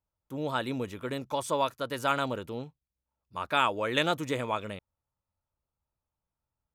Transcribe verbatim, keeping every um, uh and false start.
तूं हालीं म्हजेकडेन कसो वागता तें जाणा मरे तूं? म्हाका आवडलें ना तुजें हें वागणें.